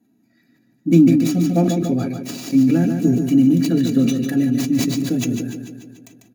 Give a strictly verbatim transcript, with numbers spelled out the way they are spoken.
Vinga, que som pocs i covards. Senglar u, enemics a les dotze, calents, necessito ajuda.